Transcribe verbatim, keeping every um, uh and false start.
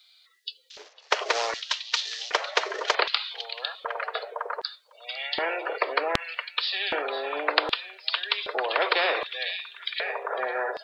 One, two, four, and one, two, three, four. Okay. There. Okay.